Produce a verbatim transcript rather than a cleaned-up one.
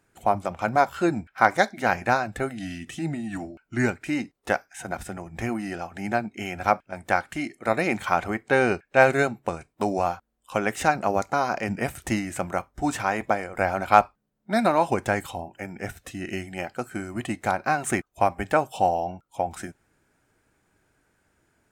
ความสำคัญมากขึ้นหากยักษ์ใหญ่ด้านเทคโนโลยีที่มีอยู่เลือกที่จะสนับสนุนเทคโนโลยีเหล่านี้นั่นเองนะครับหลังจากที่เราได้เห็นข่าว Twitter ได้เริ่มเปิดตัวคอลเลกชันอวตาร เอ็น เอฟ ที สำหรับผู้ใช้ไปแล้วนะครับแน่นอนว่าหัวใจของ เอ็น เอฟ ที เองเนี่ยก็คือวิธีการอ้างสิทธิ์ความเป็นเจ้าของของสิน